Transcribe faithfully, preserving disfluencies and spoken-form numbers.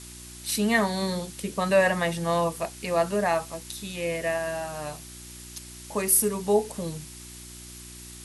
Tinha um que quando eu era mais nova, eu adorava, que era Koisuru Bokun.